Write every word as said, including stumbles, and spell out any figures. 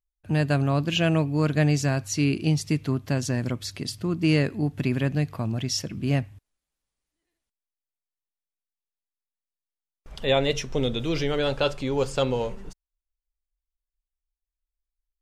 nedavno održanog u organizaciji Instituta za evropske studije u Privrednoj komori Srbije. Ja neću puno da dužim, imam jedan kratki uvod samo